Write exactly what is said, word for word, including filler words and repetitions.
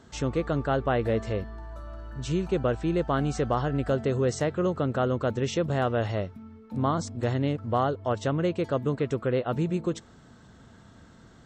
मनुष्यों के कंकाल पाए गए थे। झील के बर्फीले पानी से बाहर निकलते हुए सैकड़ों कंकालों का दृश्य भयावह है। मांस, गहने, बाल और चमड़े के कपड़ों के टुकड़े अभी भी कुछ